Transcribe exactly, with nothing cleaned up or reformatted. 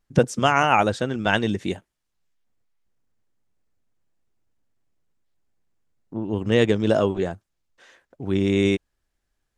انت تسمعها علشان المعاني اللي فيها. اغنيه جميله قوي يعني.